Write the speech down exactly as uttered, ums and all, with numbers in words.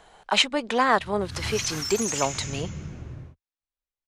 I should be glad one of the fifteen didn't belong to me.